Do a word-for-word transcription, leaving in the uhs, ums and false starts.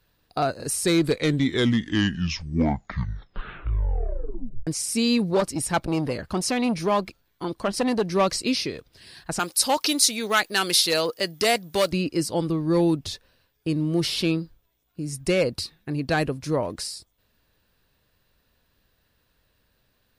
uh, say the N D L E A is working and see what is happening there concerning drug um, concerning the drugs issue. As I'm talking to you right now, Michelle, a dead body is on the road in Mushin. He's dead and he died of drugs.